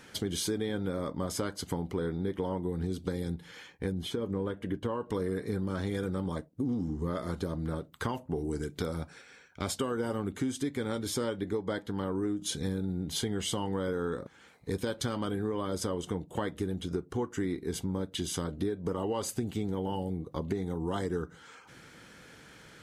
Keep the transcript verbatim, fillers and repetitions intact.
asked me to sit in uh, my saxophone player, Nick Longo, and his band, and shoved an electric guitar player in my hand, and I'm like, ooh, I, I'm not comfortable with it. Uh, I started out on acoustic, and I decided to go back to my roots and singer-songwriter. At that time, I didn't realize I was going to quite get into the poetry as much as I did, but I was thinking along of being a writer.